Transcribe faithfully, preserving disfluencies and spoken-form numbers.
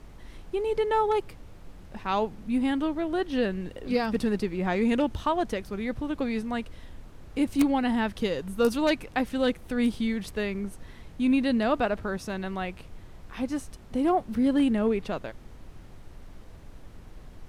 You need to know, like, how you handle religion yeah. between the two of you, how you handle politics, what are your political views, and, like, if you want to have kids. Those are, like, I feel like three huge things you need to know about a person, and, like, I just, they don't really know each other.